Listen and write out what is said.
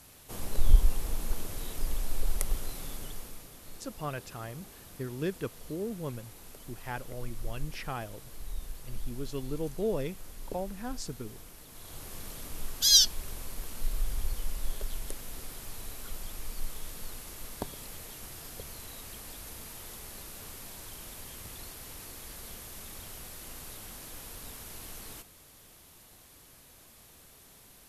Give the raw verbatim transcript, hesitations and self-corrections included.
Once upon a time, there lived a poor woman who had only one child, and he was a little boy called Hassebu.